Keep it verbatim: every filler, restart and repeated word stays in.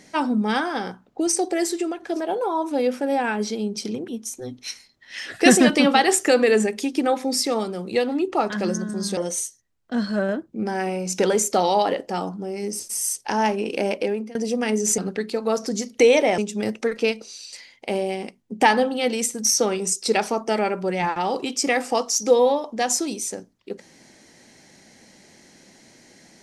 arrumar custa o preço de uma câmera nova. E eu falei, ah, gente, limites, né? Porque assim, eu tenho várias câmeras aqui que não funcionam. E eu não me importo que elas não Ah, funcionem. aham. Mas pela história e tal. Mas, ai, é, eu entendo demais esse ano, porque eu gosto de ter esse sentimento, porque é, tá na minha lista de sonhos tirar foto da aurora boreal e tirar fotos do da Suíça. Eu